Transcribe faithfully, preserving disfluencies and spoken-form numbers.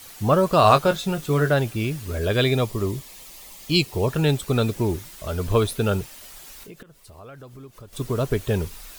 మరొక ఆకర్షణ చూడడానికి వెళ్ళగలిగినప్పుడు ఈ కోటను ఎంచుకున్నందుకు అనుభవిస్తున్నాను. ఇక్కడ చాలా డబ్బులు ఖర్చు కూడా పెట్టాను.